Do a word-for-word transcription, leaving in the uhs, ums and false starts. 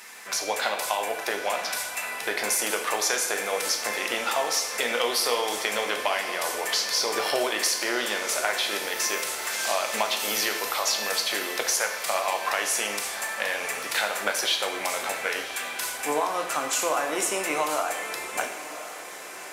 So what kind of artwork they want. They can see the process, they know it's printed in-house, and also they know they're buying the artworks. So the whole experience actually makes it uh, much easier for customers to accept uh, our pricing and the kind of message that we want to convey. We want to control everything because like, like